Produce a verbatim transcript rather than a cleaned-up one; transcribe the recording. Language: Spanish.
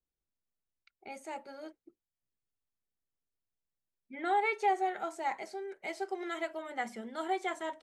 Exacto. No rechazar, o sea, es un, eso es como una recomendación, no rechazar